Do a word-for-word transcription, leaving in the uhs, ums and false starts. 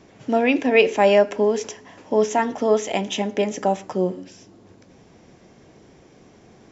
Marine Parade Fire Post How Sun Close and Champions Golf Course